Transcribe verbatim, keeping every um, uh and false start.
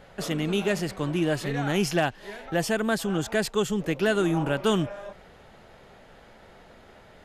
Enemigas escondidas en una isla. Las armas, unos cascos, un teclado y un ratón.